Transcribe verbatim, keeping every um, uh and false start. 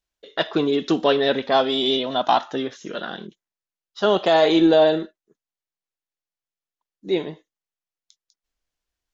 e quindi tu poi ne ricavi una parte di questi guadagni. Diciamo che il... Dimmi.